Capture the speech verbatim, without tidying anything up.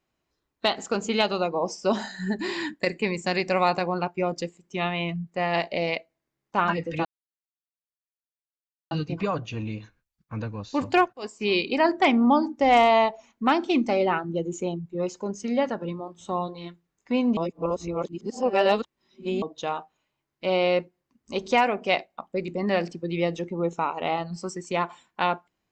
Beh, sconsigliato ad agosto, perché mi sono ritrovata con la pioggia effettivamente e Ah, è tante, tante periodo di mamme. piogge lì, ad agosto. Purtroppo sì, in realtà in molte, ma anche in Thailandia ad esempio, è sconsigliata per i monsoni, quindi poi quello si vuol dire, solo che ad di pioggia. E- è chiaro che ah, poi dipende dal tipo di viaggio che vuoi fare, eh. Non so se sia